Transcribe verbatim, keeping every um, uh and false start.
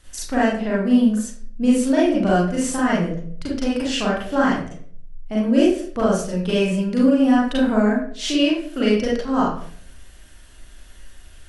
spread her wings, Miss Ladybug decided to take a short flight, and with Buster gazing dully after her, she flitted off.